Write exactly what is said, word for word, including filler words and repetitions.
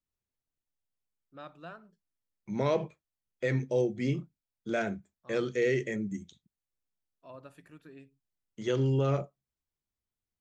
ماب لاند. ماب ام او بي لاند اه ال اي ان دي. اه ده فكرته ايه؟ يلا